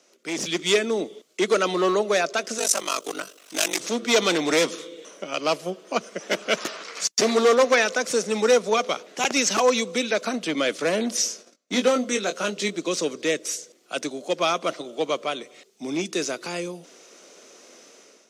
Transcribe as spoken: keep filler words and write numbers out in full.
Payslip yenu iko na mlolongo ya taxes ama hakuna? Na ni fupi ama ni mrefu? Alafu si mlolongo ya taxes ni mrefu hapa. That is how you build a country, my friends. You don't build a country because of debts. Ati kukopa hapa na kukopa pale. Munite Zakayo.